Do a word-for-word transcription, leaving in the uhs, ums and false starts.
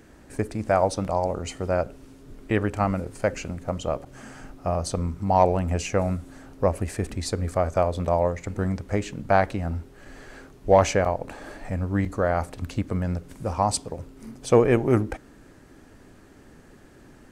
fifty thousand dollars for that every time an infection comes up. Uh, some modeling has shown roughly fifty thousand, seventy-five thousand dollars to bring the patient back in, wash out, and regraft and keep them in the, the hospital. So it would